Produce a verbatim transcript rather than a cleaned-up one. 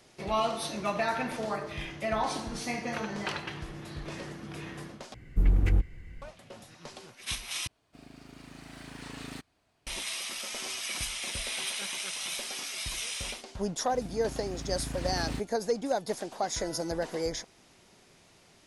Gloves and go back and forth. And also do the same thing on the neck. We try to gear things just for that because they do have different questions in the recreation.